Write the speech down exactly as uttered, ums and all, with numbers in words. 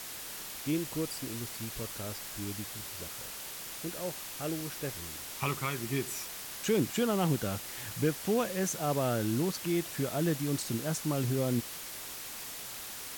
dem kurzen Industrie-Podcast für die gute Sache. Und auch hallo Steffen. Hallo Kai, wie geht's? Schön, schöner Nachmittag. Bevor es aber losgeht, für alle, die uns zum ersten Mal hören,